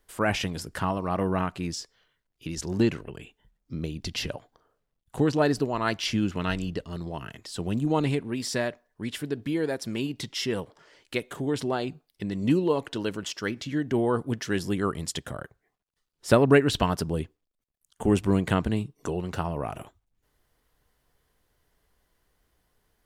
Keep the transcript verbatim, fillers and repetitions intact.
refreshing as the Colorado Rockies. It is literally made to chill. Coors Light is the one I choose when I need to unwind. So when you want to hit reset, reach for the beer that's made to chill. Get Coors Light in the new look delivered straight to your door with Drizzly or Instacart. Celebrate responsibly. Coors Brewing Company, Golden, Colorado.